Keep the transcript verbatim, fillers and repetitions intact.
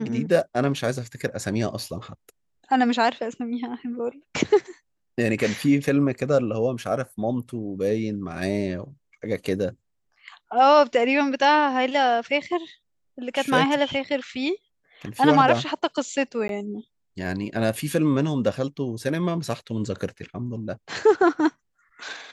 م-م. جديدة أنا مش عايز أفتكر أساميها أصلا حتى. انا مش عارفه اسميها، احب اقول. يعني كان في فيلم كده اللي هو مش عارف مامته باين معاه حاجة كده. اه تقريبا بتاع هالة فاخر، اللي مش كانت معاها هالة فاكر. فاخر فيه. كان في انا ما اعرفش واحدة. حتى قصته يعني. يعني أنا في فيلم منهم دخلته سينما مسحته من ذاكرتي الحمد لله.